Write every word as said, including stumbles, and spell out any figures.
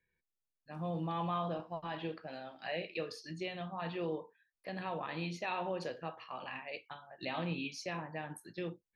然后猫猫的话就可能哎有时间的话就跟它玩一下，或者它跑来啊、呃、撩你一下，这样子就